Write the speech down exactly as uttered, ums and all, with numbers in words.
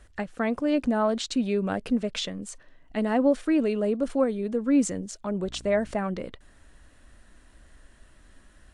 I frankly acknowledge to you my convictions, and I will freely lay before you the reasons on which they are founded.